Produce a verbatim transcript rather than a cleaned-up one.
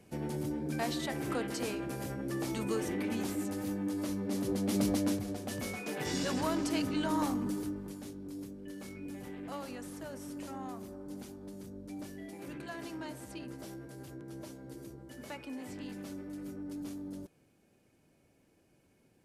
À chaque côté de vos cuisses. It won't take long. Oh, you're so strong. Reclining my seat. Back in this heat.